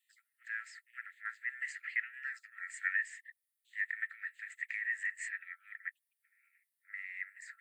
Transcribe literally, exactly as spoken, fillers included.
Bueno, más bien me surgieron unas dudas, ¿sabes? Ya que me comentaste que eres de El Salvador, me, me, me surgió